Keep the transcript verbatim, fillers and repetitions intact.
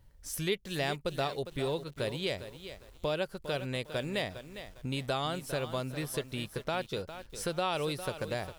Slit lamp दा उपयोग करियै परख करने कन्नै निदान सरबंधी सटीकता च सधार होई सकदा ऐ।